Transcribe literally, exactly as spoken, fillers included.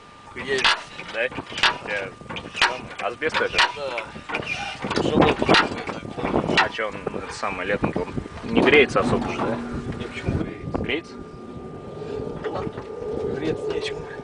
Есть, да? Я... Асбест это? Да. А что он это самое летом он не греется особо же, да? Не, почему греется? Греется? Да ладно, греться нечем.